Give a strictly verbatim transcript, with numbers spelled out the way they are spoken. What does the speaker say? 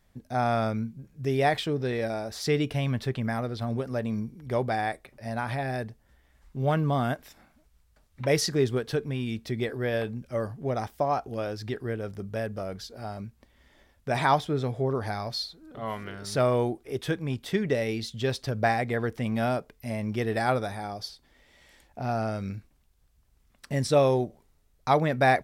Um, the actual, the uh, city came and took him out of his home, wouldn't let him go back. And I had one month, basically is what took me to get rid, or what I thought was get rid of the bed bugs. Um, the house was a hoarder house. Oh man. So it took me two days just to bag everything up and get it out of the house. Um, and so I went back